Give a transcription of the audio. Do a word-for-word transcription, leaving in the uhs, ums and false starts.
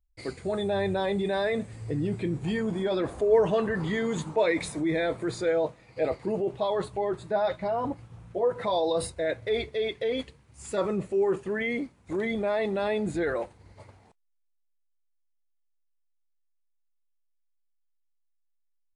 for twenty-nine ninety-nine, and you can view the other four hundred used bikes that we have for sale at approval powersports dot com or call us at eight eight eight, seven four three, three nine nine zero.